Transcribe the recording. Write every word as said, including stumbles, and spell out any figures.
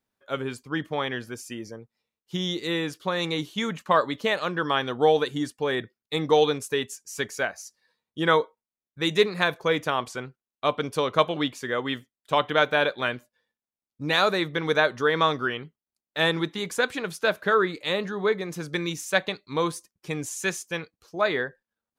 of his three-pointers this season. He is playing a huge part. We can't undermine the role that he's played in Golden State's success. You know, they didn't have Klay Thompson up until a couple weeks ago. We've talked about that at length. Now they've been without Draymond Green. And with the exception of Steph Curry, Andrew Wiggins has been the second most consistent player